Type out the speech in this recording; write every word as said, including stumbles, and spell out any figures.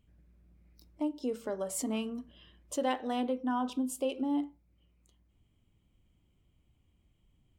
Thank you for listening to that land acknowledgement statement.